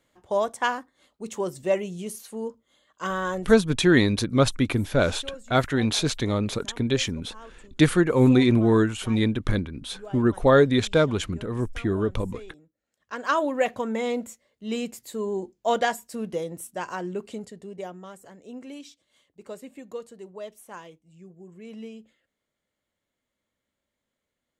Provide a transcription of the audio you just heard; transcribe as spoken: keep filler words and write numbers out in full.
Porter, which was very useful. And Presbyterians, it must be confessed, after insisting on such conditions, differed only in words from the Independents, who required the establishment of a pure republic. And I would recommend Lead to other students that are looking to do their Maths and English, because if you go to the website, you will really